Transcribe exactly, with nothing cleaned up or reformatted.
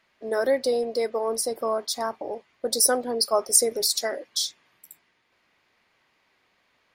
Notre Dame de Bon Secours Chapel, which is sometimes called the Sailors' Church.